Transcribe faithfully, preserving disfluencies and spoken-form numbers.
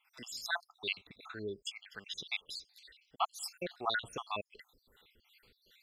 precisely to create two different shapes. Let's say a landfill object.